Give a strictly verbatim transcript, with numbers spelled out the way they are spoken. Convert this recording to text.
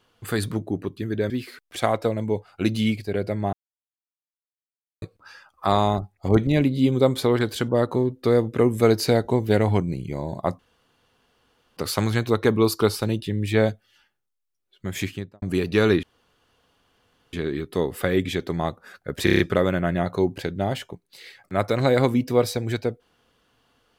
Facebooku pod tím videem svých přátel nebo lidí, které tam má. A hodně lidí mu tam psalo, že třeba jako to je opravdu velice jako věrohodný, jo. A tak samozřejmě to také bylo zkreslený tím, že jsme všichni tam věděli, že je to fake, že to má připravené na nějakou přednášku. Na tenhle jeho výtvor se můžete